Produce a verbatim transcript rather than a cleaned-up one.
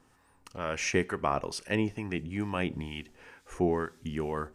uh, shaker bottles, anything that you might need for your